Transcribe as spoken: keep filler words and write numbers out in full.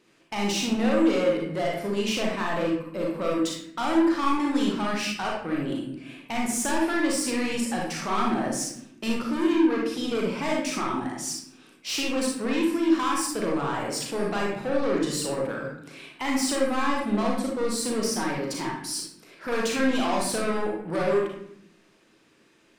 And she noted that Felicia had a, a, quote, uncommonly harsh upbringing and suffered a series of traumas, including repeated head traumas. She was briefly hospitalized for bipolar disorder and survived multiple suicide attempts. Her attorney also wrote